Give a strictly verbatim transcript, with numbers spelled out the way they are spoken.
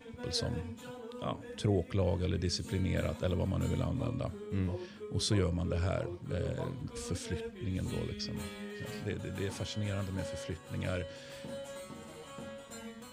liksom, ja, tråklag eller disciplinerat eller vad man nu vill använda. Mm. Och så gör man det här eh, förflyttningen då liksom. Det, det, det är fascinerande med förflyttningar.